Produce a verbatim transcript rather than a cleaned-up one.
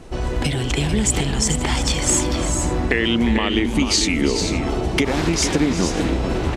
Pero el diablo está en los detalles. El Maleficio. Gran estreno.